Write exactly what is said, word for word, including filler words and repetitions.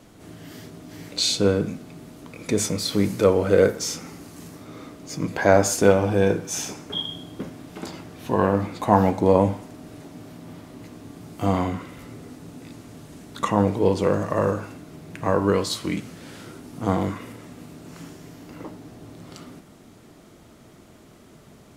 Should get some sweet double hits, some pastel hits for caramel glow. Um, caramel glows are are are real sweet. Um,